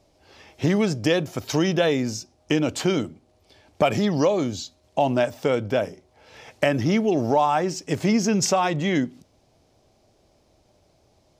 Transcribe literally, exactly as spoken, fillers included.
He was dead for three days in a tomb, but he rose on that third day. And he will rise. If he's inside you,